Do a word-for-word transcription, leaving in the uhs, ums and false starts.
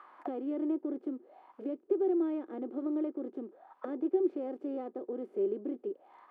കരിയറിനെ കുറിച്ചും വ്യക്തിപരമായ അനുഭവങ്ങളെക്കുറിച്ചും അധികം ഷെയർ ചെയ്യാത്ത ഒരു സെലിബ്രിറ്റി